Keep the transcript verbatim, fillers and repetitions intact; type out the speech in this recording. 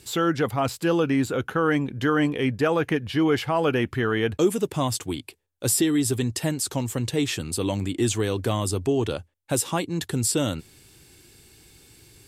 surge of hostilities occurring during a delicate Jewish holiday period. Over the past week, a series of intense confrontations along the Israel-Gaza border has heightened concern.